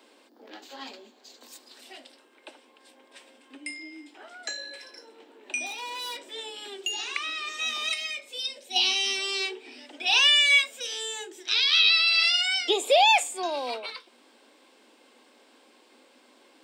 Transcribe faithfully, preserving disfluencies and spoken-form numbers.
Rasain. Dancing, dancing, dancing, dancing. ¿Qué es eso?